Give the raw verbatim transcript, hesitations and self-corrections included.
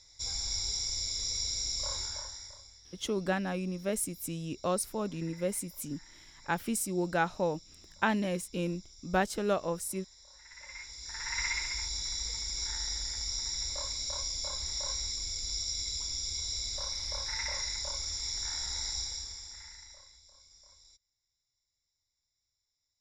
Tso Ghana University yi Oxford University, afi si wogaxɔ Honors in Bachelor of Civil